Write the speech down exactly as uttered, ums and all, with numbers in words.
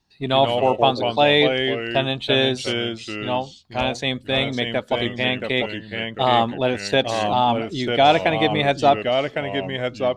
You know, you know four, four pounds of clay, clay ten inches, ten inches, you know, kind of the same thing. Make that fluffy pancake. Um, let it sit. Um, you got to kind of give me a heads up. You got to kind of give me a heads up.